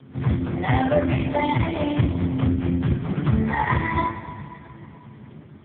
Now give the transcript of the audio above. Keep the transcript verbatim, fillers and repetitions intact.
Never be